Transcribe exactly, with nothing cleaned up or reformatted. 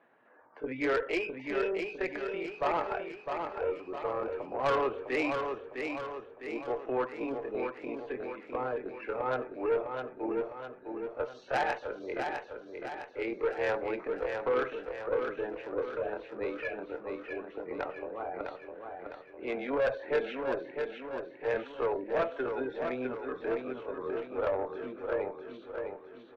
to the year eighteen sixty-five, as was on tomorrow's date, April fourteenth in eighteen sixty-five, John Wilkes Booth assassinated Abraham Lincoln, the first presidential assassination, unfortunately not the last, in U S history. And so what does this mean for business? Well, two things.